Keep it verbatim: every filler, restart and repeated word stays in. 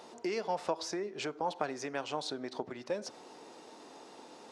et renforcée, je pense, par les émergences métropolitaines.